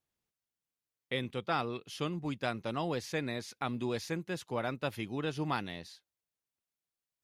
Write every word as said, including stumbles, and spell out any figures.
En total, són vuitanta-nou escenes amb dues-centes quaranta figures humanes.